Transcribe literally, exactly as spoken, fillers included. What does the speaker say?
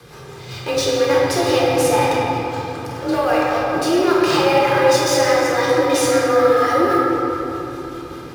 And she went up to him and said, Lord, do you not care that my sister has left me to serve alone?